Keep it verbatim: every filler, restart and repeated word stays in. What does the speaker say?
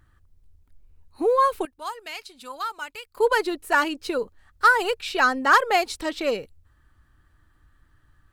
હું આ football match જોવા માટે ખૂબ જ ઉત્સાહિત છું! આ એક શાનદાર મેચ થશે.